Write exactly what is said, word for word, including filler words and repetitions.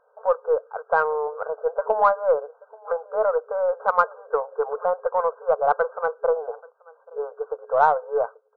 porque tan reciente como ayer me entero de este chamaquito que mucha gente conocía, que era personal trainer, eh, que se quitó la vida.